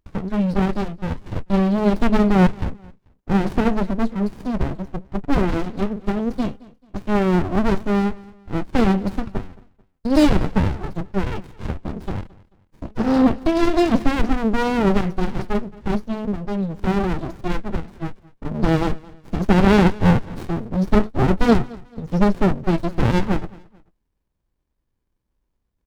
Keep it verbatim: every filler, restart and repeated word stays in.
反正瑜伽垫哈，嗯，因为这边的呃沙子是非常细的，就是不过于也很干净。就是如果说呃肺炎不是很累的话，就会很干净。嗯，今天跟你说了这么多，我感觉还是很开心能跟你交流一些，不管是我们的小小的呃一些活动，以及就是我们对这些爱好。